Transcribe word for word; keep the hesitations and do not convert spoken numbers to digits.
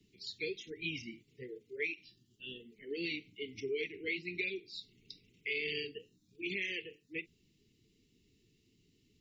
Goats were easy. They were great. Um, I really enjoyed raising goats. And we had